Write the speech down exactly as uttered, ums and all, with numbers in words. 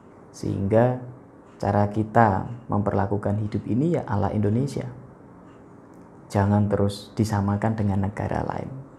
Sehingga cara kita memperlakukan hidup ini ya ala Indonesia. Jangan terus disamakan dengan negara lain.